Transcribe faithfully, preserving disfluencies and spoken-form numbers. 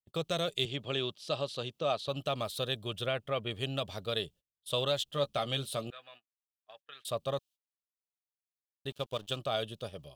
ଏକତାର ଏହିଭଳି ଉତ୍ସାହ ସହିତ ଆସନ୍ତା ମାସରେ ଗୁଜରାଟର ବିଭିନ୍ନ ଭାଗରେ ସୌରାଷ୍ଟ୍ର ତାମିଲ ସଙ୍ଗମମ୍ ଅପ୍ରେଲ ସତର ତାରିଖ ପର୍ଯ୍ୟନ୍ତ ଆୟୋଜିତ ହେବ ।